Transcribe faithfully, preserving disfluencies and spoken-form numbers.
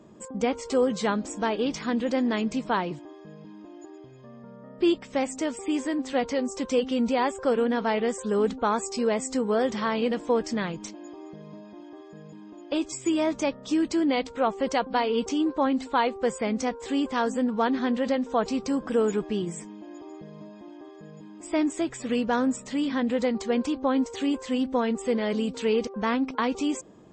Death toll jumps by eight hundred ninety-five. Peak festive season threatens to take India's coronavirus load past U S to world high in a fortnight. H C L Tech Q two net profit up by eighteen point five percent at three thousand one hundred forty-two crore rupees. Sensex rebounds three hundred twenty point three three points in early trade. Bank, I T